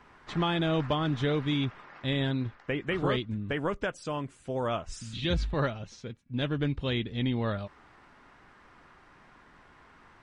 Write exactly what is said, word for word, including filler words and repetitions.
Chimino, Bon Jovi, and they they Creighton. Wrote, they wrote that song for us. Just for us. It's never been played anywhere else.